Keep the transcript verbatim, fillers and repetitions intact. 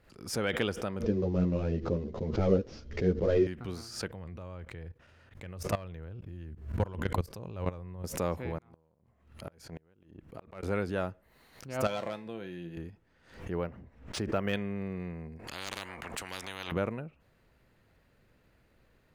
se ve que le está metiendo mano ahí con, con Havertz, que por ahí pues se comentaba que, que no estaba al nivel, y por lo que costó, la verdad no estaba sí. jugando a ese nivel, y al parecer ya, ya está agarrando, y, y bueno, sí, también agarra mucho más nivel Werner.